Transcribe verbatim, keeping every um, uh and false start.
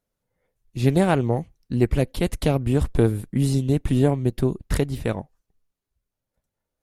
Généralement, les plaquettes carbure peuvent usiner plusieurs métaux très différents.